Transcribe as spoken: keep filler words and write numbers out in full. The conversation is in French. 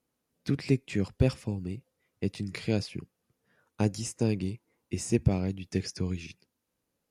Toute lecture performée est une création, à distinguer et séparer du texte origine.